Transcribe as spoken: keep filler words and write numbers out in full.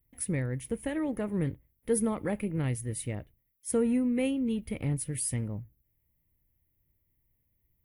marriage, the federal government does not recognize this yet, so you may need to answer single.